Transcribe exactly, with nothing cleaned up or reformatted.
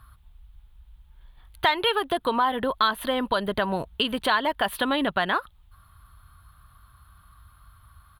తండ్రి వద్ద కుమారుడు ఆశ్రయం పొందటము ఇది చాలా కష్టమైన పనా?